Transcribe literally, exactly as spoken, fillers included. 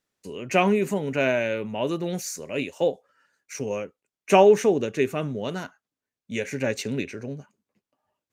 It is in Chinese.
死张玉凤在毛泽东死了以后所遭受的这番磨难，也是在情理之中的。